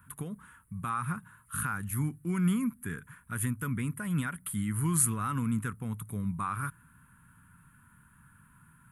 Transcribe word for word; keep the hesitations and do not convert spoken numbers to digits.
com barra Rádio Uninter. A gente também está em arquivos lá no uninter ponto com barra